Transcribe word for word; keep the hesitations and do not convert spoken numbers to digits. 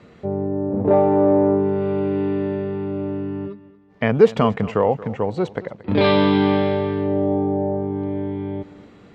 And this tone control controls this pickup.